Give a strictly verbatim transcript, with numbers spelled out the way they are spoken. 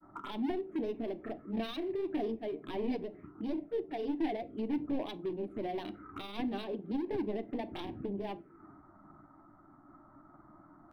அம்மன் சிலைகளுக்கு நான்கு கைகள் அல்லது எட்டு கைகளை இருக்கும் அப்படின்னு சொல்லலாம். ஆனா இந்த இடத்துல பாத்தீங்க